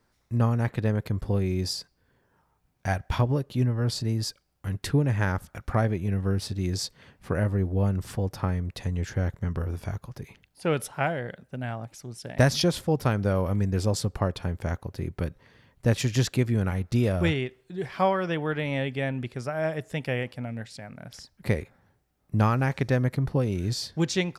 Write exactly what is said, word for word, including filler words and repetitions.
non-academic employees at public universities and two and a half at private universities for every one full-time tenure track member of the faculty. So it's higher than Alex was saying. That's just full-time, though. I mean, there's also part-time faculty, but that should just give you an idea. Wait, how are they wording it again? Because I, I think I can understand this. Okay. Non-academic employees. Which inc-